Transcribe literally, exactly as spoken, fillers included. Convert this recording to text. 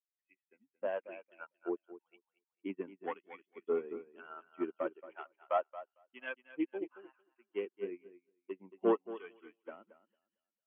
system, sadly, and unfortunately, isn't what it used to be um, due to budget cuts. But, you know, people have to get the, the important surgeries done.